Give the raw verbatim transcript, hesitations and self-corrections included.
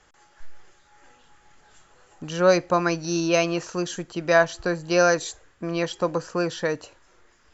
джой помоги я не слышу тебя что сделать мне чтобы слышать